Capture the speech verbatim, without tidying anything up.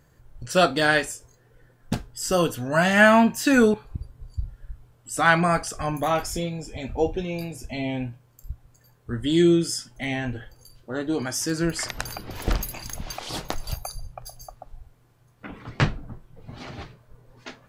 What's up, guys? So it's round two. Zymox unboxings and openings and reviews. And what did I do with my scissors?